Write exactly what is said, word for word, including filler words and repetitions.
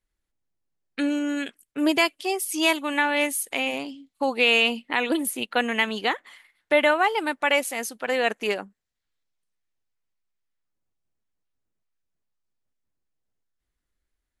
Mm, mira que sí, alguna vez eh, jugué algo así con una amiga, pero vale, me parece súper divertido.